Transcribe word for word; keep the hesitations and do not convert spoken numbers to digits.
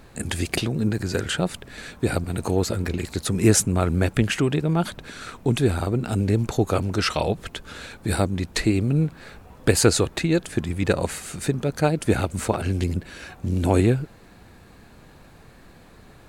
Entwicklung in der Gesellschaft. Wir haben eine groß angelegte, zum ersten Mal Mapping-Studie gemacht und wir haben an dem Programm geschraubt. Wir haben die Themen besser sortiert für die Wiederauffindbarkeit. Wir haben vor allen Dingen neue